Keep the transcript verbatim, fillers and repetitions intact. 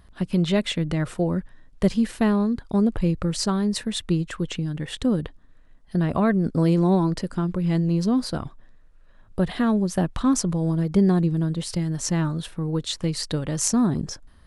I conjectured, therefore, that he found on the paper signs for speech which he understood, and I ardently longed to comprehend these also. But how was that possible when I did not even understand the sounds for which they stood as signs?